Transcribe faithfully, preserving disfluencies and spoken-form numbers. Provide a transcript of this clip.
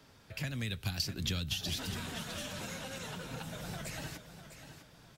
I kind of made a pass at the judge. Just